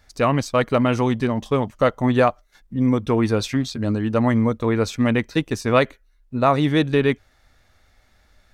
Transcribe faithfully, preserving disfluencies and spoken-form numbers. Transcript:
et cetera. Mais c'est vrai que la majorité d'entre eux, en tout cas, quand il y a une motorisation, c'est bien évidemment une motorisation électrique. Et c'est vrai que l'arrivée de l'électrique